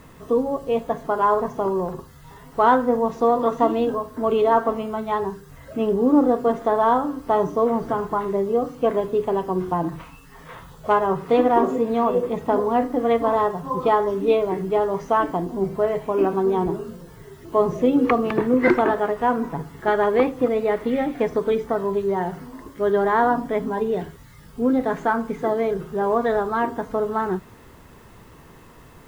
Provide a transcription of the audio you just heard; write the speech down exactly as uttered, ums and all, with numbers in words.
Tuvo estas palabras habló: ¿cuál de vosotros, amigos, morirá por mí mañana? Ninguno respuesta dado, tan solo un San Juan de Dios que repica la campana. Para usted, gran señor, esta muerte preparada, ya lo llevan, ya lo sacan un jueves por la mañana. Con cinco mil nudos a la garganta, cada vez que de ella tiran Jesucristo arrodillado. Lo lloraban tres Marías, una era Santa Isabel, la otra era Marta, su hermana.